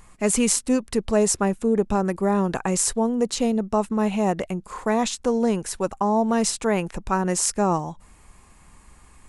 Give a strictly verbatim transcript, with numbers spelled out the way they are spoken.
As he stooped to place my food upon the ground, I swung the chain above my head and crashed the lynx with all my strength upon his skull.